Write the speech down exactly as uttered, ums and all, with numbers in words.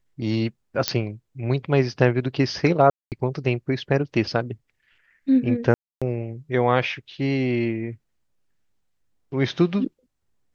E, assim, muito mais estável do que sei lá quanto tempo eu espero ter, sabe? Uhum. Então, eu acho que o estudo